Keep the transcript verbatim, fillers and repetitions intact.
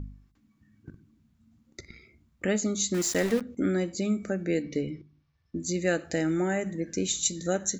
Праздничный салют на День Победы. девятое мая две тысячи двадцать